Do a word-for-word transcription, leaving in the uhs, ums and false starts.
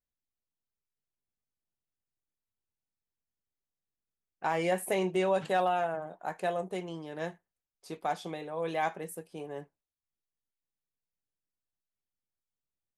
Aí acendeu aquela, aquela anteninha, né? Tipo, acho melhor olhar pra isso aqui, né?